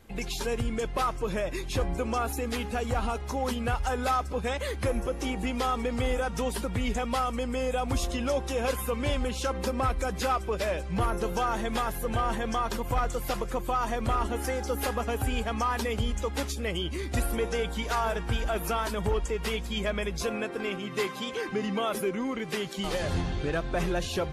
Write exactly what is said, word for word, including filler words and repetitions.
Dictionary में पाप है, शब्द माँ से मीठा यहाँ कोई ना अलाप है। गणपति भी माँ में मेरा दोस्त भी है, माँ में मेरा मुश्किलों के हर समय में शब्द माँ का जाप है। माँ दवा है, माँ समा है, माँ खफा तो सब खफा है, माँ हंसे तो सब हंसी है, माँ नहीं तो कुछ नहीं। जिसमें देखी आरती अजान होते देखी है मैंने, जन्नत नहीं देखी मेरी माँ जरूर देखी है। मेरा पहला शब्द